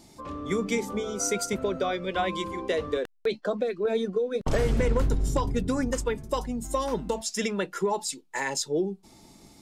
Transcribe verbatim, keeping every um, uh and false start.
You give me sixty-four diamond, I give you ten dirt. Wait, come back, where are you going? Hey man, what the fuck you doing? That's my fucking farm! Stop stealing my crops, you asshole!